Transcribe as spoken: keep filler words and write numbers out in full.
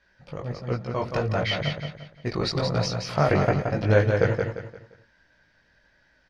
Prophet of Dantasha. It was known as Faria and later